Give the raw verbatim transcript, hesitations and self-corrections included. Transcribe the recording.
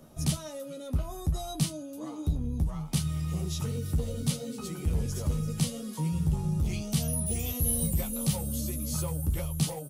Inspired when I'm on the move. Headed straight for the money. G, here we go. We got the whole city sold up, roll